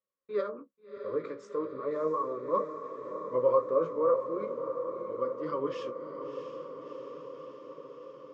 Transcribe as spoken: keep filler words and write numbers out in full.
أوي. لو هي كانت استوت معايا أوي على النار، ما باغطّيهاش بورق فويل وبادّيها وِش